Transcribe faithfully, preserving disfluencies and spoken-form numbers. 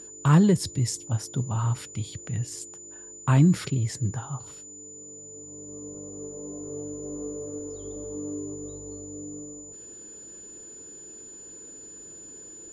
alles bist, was du wahrhaftig bist, einfließen darf.